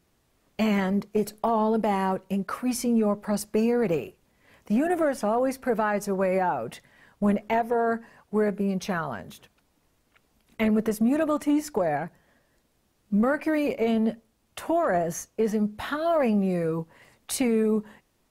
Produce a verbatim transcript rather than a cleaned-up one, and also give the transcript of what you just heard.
And it's all about increasing your prosperity. The universe always provides a way out whenever we're being challenged. And with this mutable T-square, Mercury in Taurus is empowering you to